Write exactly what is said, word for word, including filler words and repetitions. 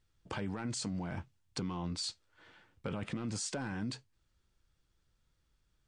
pay ransomware demands. But I can understand